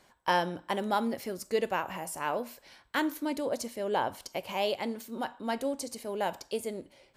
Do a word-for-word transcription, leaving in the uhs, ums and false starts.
um, and a mum that feels good about herself, and for my daughter to feel loved, okay? And for my, my daughter to feel loved isn't